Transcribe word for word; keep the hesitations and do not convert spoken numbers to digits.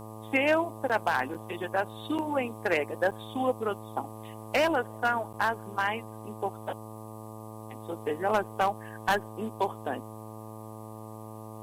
seu trabalho, ou seja, da sua entrega, da sua produção. Elas são as mais importantes, ou seja, elas são as importantes.